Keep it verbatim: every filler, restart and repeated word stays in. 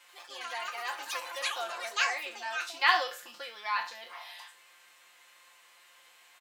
And uh, get up and take a good photo with her, even though she now looks completely ratchet.